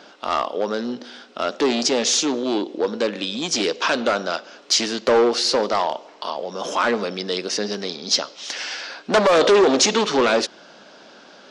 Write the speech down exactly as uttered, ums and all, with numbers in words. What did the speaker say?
啊，我们呃对一件事物我们的理解判断呢，其实都受到啊我们华人文明的一个深深的影响。那么对于我们基督徒来说，